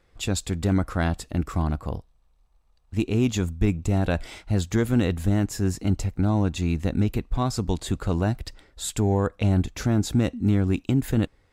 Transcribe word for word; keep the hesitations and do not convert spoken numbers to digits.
Chester Democrat and Chronicle. The age of big data has driven advances in technology that make it possible to collect, store, and transmit nearly infinite